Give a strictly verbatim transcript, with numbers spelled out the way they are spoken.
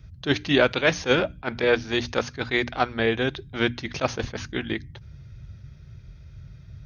Durch die Adresse, an der sich das Gerät anmeldet, wird die Klasse festgelegt.